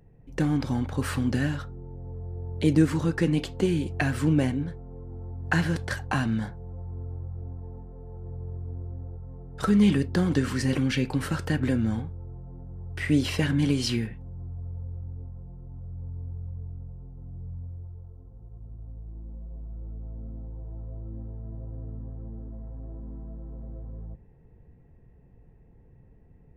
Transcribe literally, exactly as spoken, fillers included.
tendre en profondeur et de vous reconnecter à vous-même, à votre âme. Prenez le temps de vous allonger confortablement, puis fermez les yeux.